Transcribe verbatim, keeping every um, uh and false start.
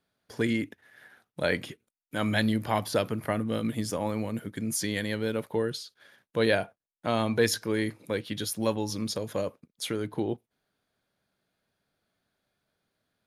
complete, like, a menu pops up in front of him, and he's the only one who can see any of it, of course. But yeah, um, basically, like, he just levels himself up. It's really cool.